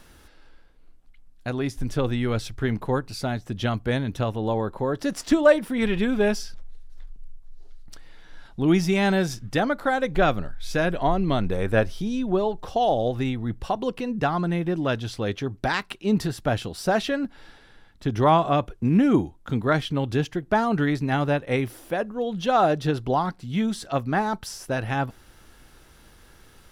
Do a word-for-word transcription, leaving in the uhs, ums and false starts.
At least until the U S Supreme Court decides to jump in and tell the lower courts, it's too late for you to do this. Louisiana's Democratic governor said on Monday that he will call the Republican-dominated legislature back into special session to draw up new congressional district boundaries now that a federal judge has blocked use of maps that have